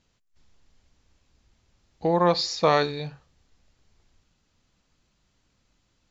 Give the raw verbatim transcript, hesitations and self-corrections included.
о рассаде